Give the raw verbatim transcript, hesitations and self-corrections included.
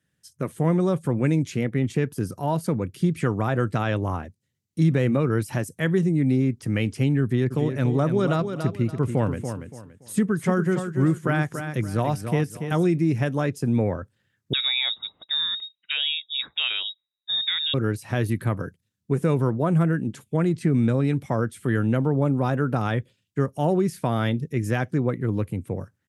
The formula for winning championships is also what keeps your ride or die alive. eBay Motors has everything you need to maintain your vehicle, vehicle and level, and level it up, it up to peak, peak performance. performance. Superchargers, Superchargers roof racks, roof racks exhaust, exhaust kits, kits, L E D headlights, and more. Motors has you covered. With over one hundred twenty-two million parts for your number one ride or die, you'll always find exactly what you're looking for.